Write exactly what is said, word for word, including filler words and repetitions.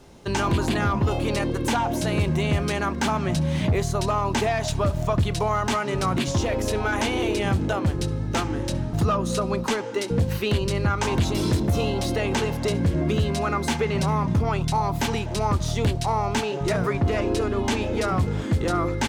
The numbers now, I'm looking at the top saying damn man I'm coming. It's a long dash but fuck it boy I'm running. All these checks in my hand, yeah I'm thumbing, thumbing. Flow so encrypted, fiend and I'm itching. Team stay lifted, beam when I'm spitting. On point, on fleek, want you on me. Every day of the week, yo, yo.